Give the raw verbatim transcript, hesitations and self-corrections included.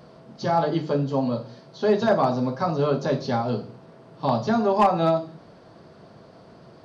加了一分钟了，所以再把什么抗折二再加二，好，这样的话呢，